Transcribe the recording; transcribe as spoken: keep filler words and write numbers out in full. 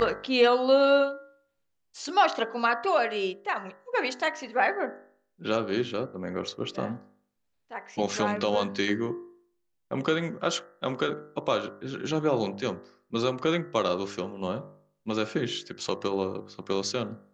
que ele se mostra como ator e está muito. Nunca viste Taxi Driver? Já vi, já, também gosto bastante. Taxi um filme tão antigo. É um bocadinho, acho que é um bocadinho. Opá, já vi há algum tempo, mas é um bocadinho parado o filme, não é? Mas é fixe, tipo, só pela, só pela cena.